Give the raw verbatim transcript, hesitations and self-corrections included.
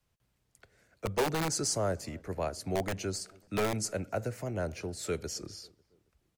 A building society provides mortgages, loans and other financial services.